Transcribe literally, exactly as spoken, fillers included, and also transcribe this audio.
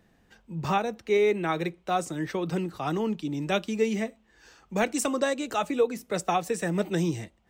भारत के नागरिकता संशोधन कानून की निंदा की गई है। भारतीय समुदाय के काफी लोग इस प्रस्ताव से सहमत नहीं हैं।